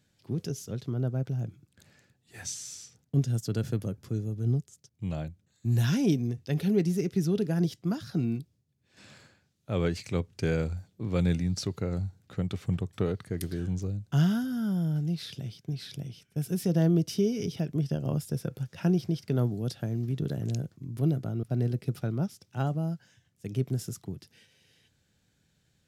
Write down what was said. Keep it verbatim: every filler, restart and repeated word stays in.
Gut, das sollte man dabei bleiben. Yes. Und hast du dafür Backpulver benutzt? Nein. Nein, dann können wir diese Episode gar nicht machen. Aber ich glaube, der Vanillinzucker könnte von Doktor Oetker gewesen sein. Ah, nicht schlecht, nicht schlecht. Das ist ja dein Metier, ich halte mich da raus, deshalb kann ich nicht genau beurteilen, wie du deine wunderbaren Vanillekipferl machst, aber das Ergebnis ist gut.